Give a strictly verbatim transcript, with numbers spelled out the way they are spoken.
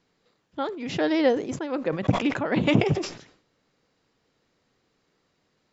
Huh? You sure leh it's not even grammatically correct